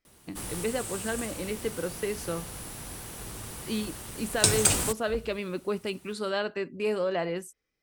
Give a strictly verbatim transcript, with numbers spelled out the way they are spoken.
En en vez de apoyarme en este proceso y y sabes vos sabés que a mí me cuesta incluso darte diez dólares.